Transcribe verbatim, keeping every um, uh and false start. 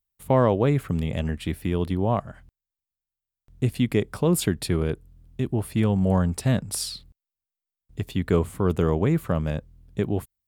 far away from the energy field you are. If you get closer to it, it will feel more intense. If you go further away from it, it will